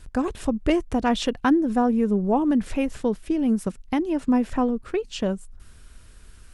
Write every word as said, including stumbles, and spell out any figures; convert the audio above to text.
God forbid that I should undervalue the warm and faithful feelings of any of my fellow creatures.